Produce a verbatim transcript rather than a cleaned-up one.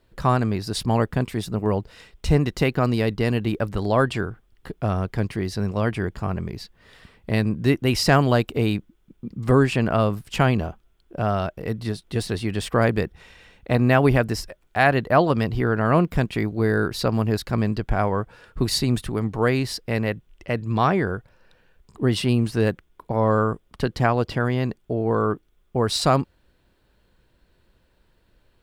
economies, the smaller countries in the world, tend to take on the identity of the larger uh, countries and the larger economies. And th- they sound like a version of China, uh, it just, just as you describe it. And now we have this added element here in our own country where someone has come into power who seems to embrace and ad- admire regimes that are totalitarian or or some